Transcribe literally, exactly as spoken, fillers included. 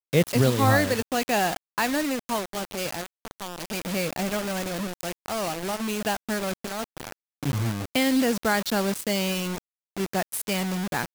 It's, it's really hard, hard. But it's like a, I'm not even calling love hate. I'm calling it hate hate. I don't know anyone who's like, oh, I love me that per emotional. Mm-hmm. And as Bradshaw was saying, we've got standing back